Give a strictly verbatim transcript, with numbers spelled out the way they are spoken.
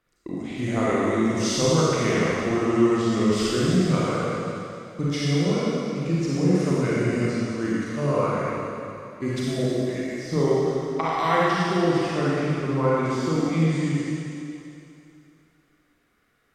He had a week of summer camp where there was no screen time. But you know what? He gets away from it and he has a great time. It's more... So, I, I just always try to keep in mind it's so easy